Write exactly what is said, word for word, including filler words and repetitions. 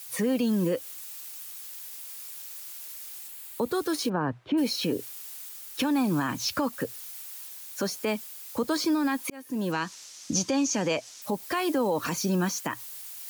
ツーリング。おととしは九州、去年は四国、そして今年の夏休みは自転車で北海道を走りました。